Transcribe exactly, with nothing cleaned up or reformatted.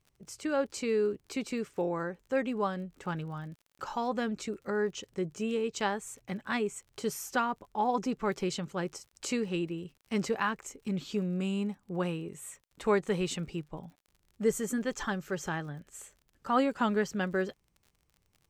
It's two oh two, two two four, three one two one. Call them to urge the D H S and ICE to stop all deportation flights to Haiti and to act in humane ways towards the Haitian people. This isn't the time for silence. Call your Congress members